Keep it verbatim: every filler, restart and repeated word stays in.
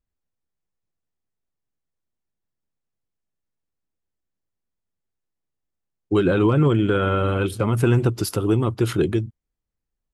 والالوان والخامات اللي انت بتستخدمها بتفرق جدا.